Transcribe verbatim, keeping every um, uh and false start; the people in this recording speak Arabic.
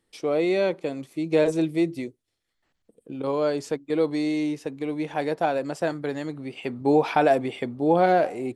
شوية كان في جهاز الفيديو اللي هو يسجلوا بيه يسجلوا بيه حاجات، على مثلا برنامج بيحبوه، حلقة بيحبوها،